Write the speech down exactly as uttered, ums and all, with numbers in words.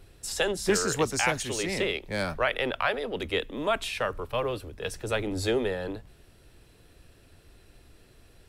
sensor this is, what is the actually seeing, seeing yeah. right? And I'm able to get much sharper photos with this because I can zoom in